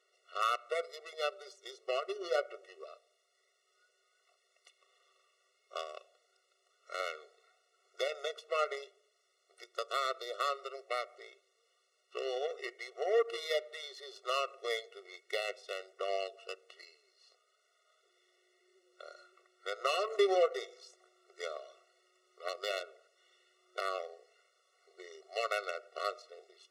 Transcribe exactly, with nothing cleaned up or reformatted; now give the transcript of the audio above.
After giving up this, this body, we have to give up. Uh, and then next body, tatha dehandram prapti. So a devotee at least is not going to be cats and dogs or trees. Uh, the non-devotees, they are, now they are, now the modern advancement is